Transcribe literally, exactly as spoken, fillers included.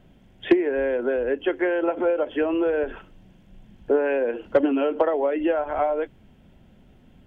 Sí, de, de hecho que la Federación de, de Camioneros del Paraguay ya ha